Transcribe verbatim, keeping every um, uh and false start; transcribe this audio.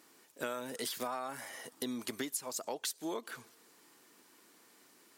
Äh, ich war im Gebetshaus Augsburg